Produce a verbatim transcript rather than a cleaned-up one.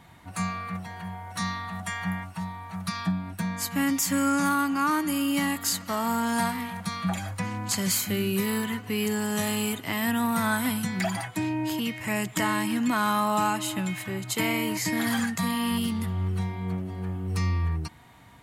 Spent too long on the expo line just for you to be late and whine. Keep her dying my washing for Jason Dean.